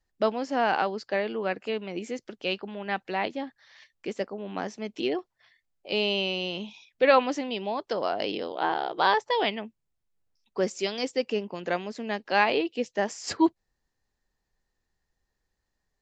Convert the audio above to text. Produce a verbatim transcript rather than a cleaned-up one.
Vamos a, a buscar el lugar que me dices porque hay como una playa que está como más metido. eh, pero vamos en mi moto, ¿va? Y yo, ah, va, está bueno. Cuestión es de que encontramos una calle que está súper